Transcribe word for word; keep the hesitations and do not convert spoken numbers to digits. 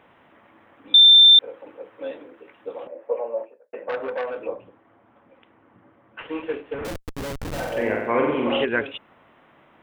Kontakt mail zdecydowany. Tworzą nam się takie dwa globalne bloki. Czy jak oni im się zachci